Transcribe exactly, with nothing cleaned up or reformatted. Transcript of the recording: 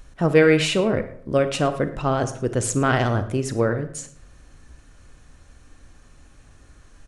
How very short! Lord Chelford paused with a smile at these words.